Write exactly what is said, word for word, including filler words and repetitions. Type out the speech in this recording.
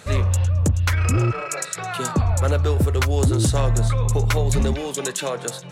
Yeah, man, I built for the wars and sagas. Put holes in the walls when they charge us.